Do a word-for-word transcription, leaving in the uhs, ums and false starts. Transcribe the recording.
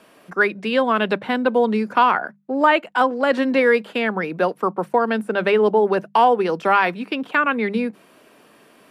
Great deal on a dependable new car. Like a legendary Camry built for performance and available with all-wheel drive, you can count on your new